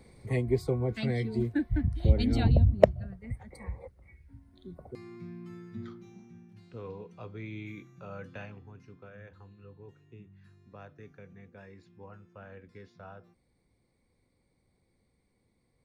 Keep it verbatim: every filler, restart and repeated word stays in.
Thank you so much, Mehak ji. Enjoy your meal. Uh, this अच्छा है. तो अभी टाइम हो चुका है हम लोगों की बातें करने का इस बॉनफायर के साथ.